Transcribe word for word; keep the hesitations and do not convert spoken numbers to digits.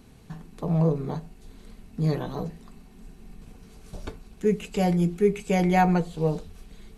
Pomolma ne alın. Bütkeli, bütkeli yaması ol.